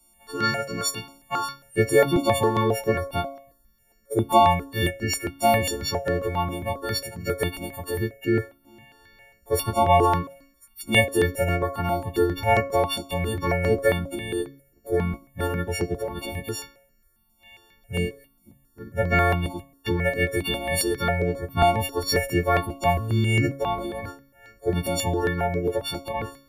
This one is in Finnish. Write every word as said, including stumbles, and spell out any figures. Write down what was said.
Ja tietyllä tasolla uskon, että kukaan ei pysty täysin sopeutumaan niin nopeasti, mitä tekniikka kehittyy. Koska tavallaan miettii, että ne vaikka nämä tietyt harppaukset on niin paljon nopeampia kuin ne on niin sukupuolikehitys. Niin nämä on niin tunne-epigeneesiä tai muut, että mä en usko, että se vaikuttaa niin paljon kuin mitä suurimmat muutokset on.